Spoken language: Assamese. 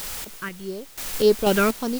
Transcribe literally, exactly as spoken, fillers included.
আদিয়ে এই প্ৰদৰ্শনীত